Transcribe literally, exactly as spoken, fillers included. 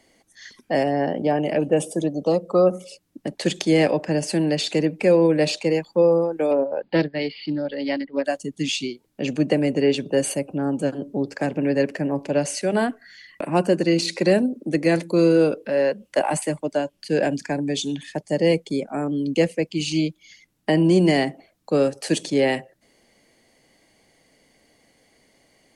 yani ew desturî dide ku Tirkiye operasyon leşkerî bike û leşkerê xwe li derveyê Fînorê yani li welatê dijî ji bo demê dirêj bi dest sekandin û dikarbin wê derbikin operasyona hate dirêjkirin digel ku di esê xwe de tu em dikarin bêjin xeterekî an gefekî jî nîne ku Tirkiye